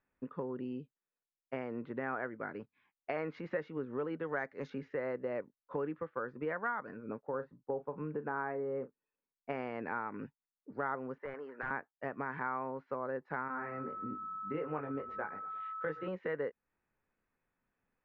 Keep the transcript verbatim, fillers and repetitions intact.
Cody and Janelle, everybody. And she said she was really direct, and she said that Cody prefers to be at Robin's. And, of course, both of them denied it. And um, Robin was saying he's not at my house all the time and didn't want to admit to that. Christine said that